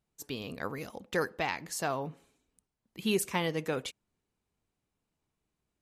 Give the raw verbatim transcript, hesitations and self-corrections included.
being a real dirtbag. So he's kind of the go-to.